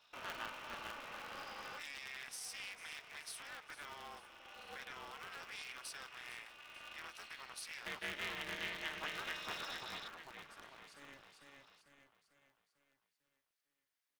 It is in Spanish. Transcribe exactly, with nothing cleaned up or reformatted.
Eh, sí, me, me suena, pero, pero no la vi, o sea, me, es bastante conocida, ¿no?